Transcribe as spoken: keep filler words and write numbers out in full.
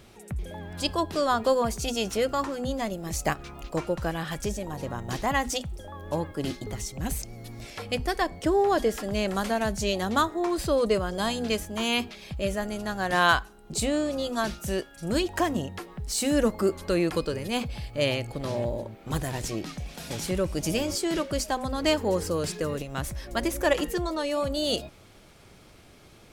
時刻はごごしちじじゅうごふんになりました。ここからはちじまではまだらじお送りいたします。えただ今日はですね、まだらじ生放送ではないんですね。え残念ながらじゅうにがつむいかに収録ということでね、えー、このまだらじ収録事前収録したもので放送しております。まあ、ですからいつものように